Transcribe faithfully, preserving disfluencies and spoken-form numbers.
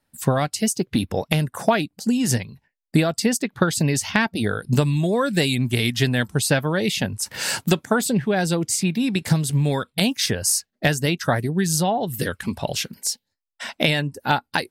for autistic people, and quite pleasing. The autistic person is happier the more they engage in their perseverations. The person who has O C D becomes more anxious as they try to resolve their compulsions. And uh, I,